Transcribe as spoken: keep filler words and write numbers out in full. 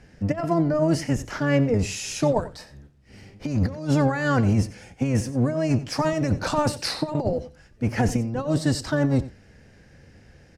The devil knows his time is short. He goes around, he's, he's really trying to cause trouble because he knows his time is